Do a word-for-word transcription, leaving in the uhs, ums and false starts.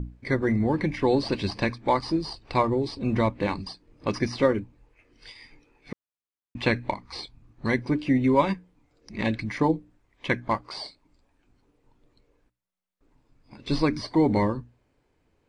covering more controls such as text boxes, toggles, and drop-downs. Let's get started. First, checkbox. Right-click your U I, add control, checkbox. Just like the scroll bar,